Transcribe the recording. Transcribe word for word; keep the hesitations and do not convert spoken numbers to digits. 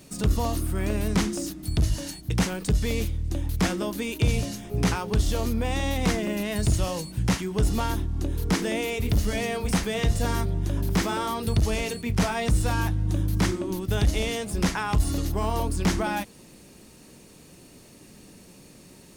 Of all friends, it turned to be L O V E, and I was your man. So you was my lady friend. We spent time. I found a way to be by your side through the ins and outs, the wrongs and rights.